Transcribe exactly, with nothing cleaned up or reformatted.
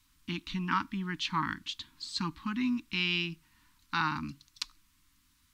it cannot be recharged. So putting a um,